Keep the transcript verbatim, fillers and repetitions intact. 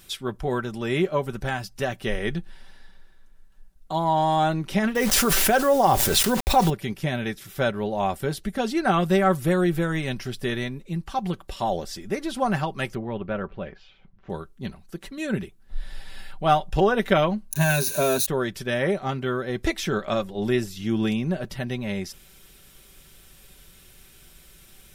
reportedly, over the past decade on candidates for federal office, Republican candidates for federal office, because, you know, they are very, very interested in, in public policy. They just want to help make the world a better place for, you know, the community. Well, Politico has a story today under a picture of Liz Yulin attending a